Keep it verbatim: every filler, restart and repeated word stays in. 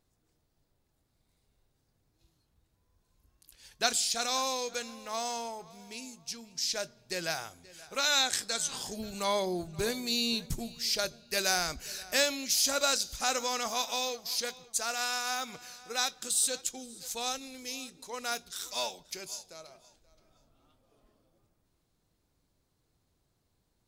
در شراب ناب می جوشد دلم، رخت از خونابه می پوشد دلم. امشب از پروانه ها عاشق ترم، رقص طوفان می کند خاکسترم.